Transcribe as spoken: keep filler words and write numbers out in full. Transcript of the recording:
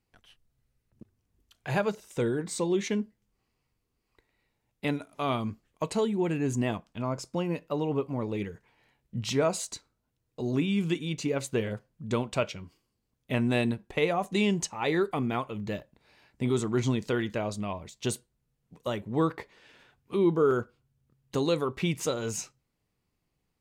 I have a third solution. And um, I'll tell you what it is now, and I'll explain it a little bit more later. Just leave the E T Fs there, don't touch them, and then pay off the entire amount of debt. I think it was originally thirty thousand dollars. Just like work, Uber, deliver pizzas,